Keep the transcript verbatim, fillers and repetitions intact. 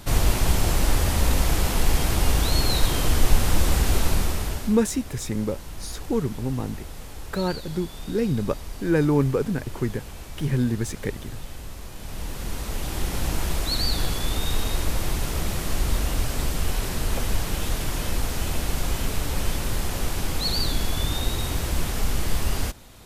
ꯃꯁꯤ ꯇꯁꯦꯡꯕ ꯁꯣꯔꯨꯝ ꯑꯃ ꯃꯥꯟꯗꯦ꯫ ꯀꯥꯔ ꯑꯗꯨ ꯂꯩꯅꯕ ꯂꯂꯣꯟꯕ ꯑꯗꯨꯅ ꯑꯩꯈꯣꯏꯗ ꯀꯤꯍꯜꯂꯤꯕꯁꯤ ꯀꯔꯤꯒꯤꯅꯣ?